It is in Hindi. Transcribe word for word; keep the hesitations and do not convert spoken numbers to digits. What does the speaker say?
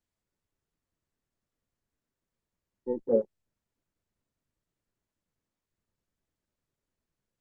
ठीक है।